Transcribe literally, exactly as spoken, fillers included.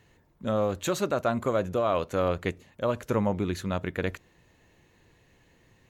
Čo sa dá tankovať do aut, keď elektromobily sú napríklad...